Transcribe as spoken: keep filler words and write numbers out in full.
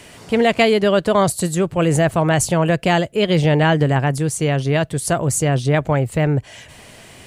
Kim Lacaille est de retour en studio pour les informations locales et régionales de la radio C H G A. Tout ça au C H G A point F M.